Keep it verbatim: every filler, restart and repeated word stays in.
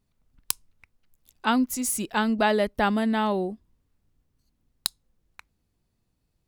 Aŋuti si aŋgba le tame na wo.